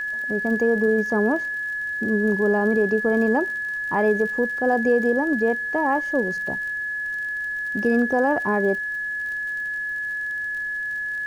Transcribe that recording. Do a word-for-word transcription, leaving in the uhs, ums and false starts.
এখান থেকে দুই চামচ গোলা আমি রেডি করে নিলাম। আর এই যে ফুড কালার দিয়ে দিলাম রেডটা আর সবুজটা, গ্রিন কালার আর রেড।